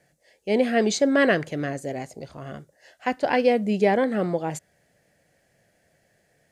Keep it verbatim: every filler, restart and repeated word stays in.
یعنی همیشه منم که معذرت میخواهم. حتی اگر دیگران هم مقصر